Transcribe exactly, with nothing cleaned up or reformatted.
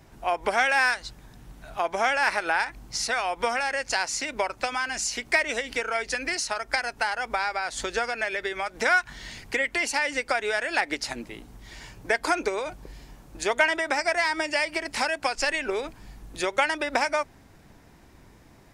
अवहेला अवहेला है से अवहेलार चाषी वर्तमान शिकारी होकर रही सरकार तार बा सुजोग नेले भी क्रिटिसाइज कर लगी। देखंतु जोगाण विभाग रे आमे जाइकरी थरे पचारिलु जोगाण विभाग